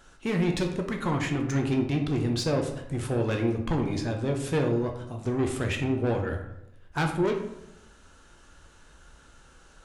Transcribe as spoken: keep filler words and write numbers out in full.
Here he took the precaution of drinking deeply himself before letting the ponies have their fill of the refreshing water. Afterward,